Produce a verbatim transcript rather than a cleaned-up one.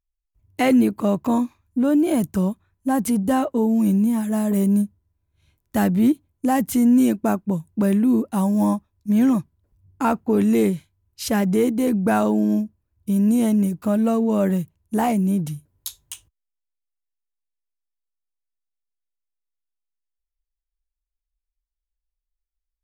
Ẹnì kọ̀ọ̀kan ló ní ẹ̀tọ́ láti dá ohun ìní ara rẹ̀ ní tàbí láti ní i papọ̀ pẹ̀lú àwọn mìíràn. A kò lè ṣàdédé gba ohun ìní ẹnìkan lọ́wọ́ rẹ̀ láì nídìí.